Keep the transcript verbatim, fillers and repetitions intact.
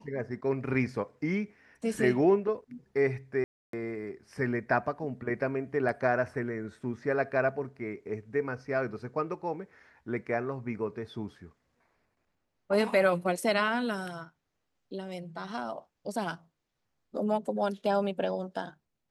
así con rizo. Y sí, segundo, sí. este, eh, se le tapa completamente la cara, se le ensucia la cara porque es demasiado. Entonces cuando come, le quedan los bigotes sucios. Oye, pero ¿cuál será la, la ventaja? O sea, ¿cómo, cómo te hago mi pregunta?